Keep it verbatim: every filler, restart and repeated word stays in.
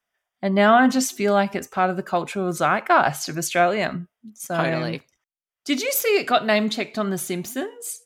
And now I just feel like it's part of the cultural zeitgeist of Australia. So, totally. Did you see it got name checked on The Simpsons?